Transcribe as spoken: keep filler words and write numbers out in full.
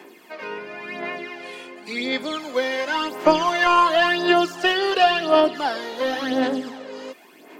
Even when I fall, your hand, you still there hold my hand.